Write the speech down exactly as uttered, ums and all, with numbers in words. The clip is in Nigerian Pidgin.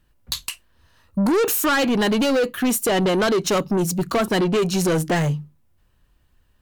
Good Friday na the day wey Christian dem no dey chop meat because na the day Jesus die.